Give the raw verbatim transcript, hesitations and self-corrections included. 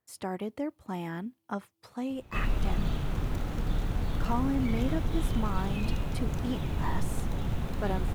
started their plan of play actin'. Colin made up his mind to eat less, but unfortunately,